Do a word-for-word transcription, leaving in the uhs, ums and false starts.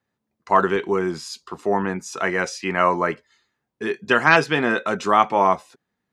Part of it was performance, I guess, you know, like it, there has been a, a drop off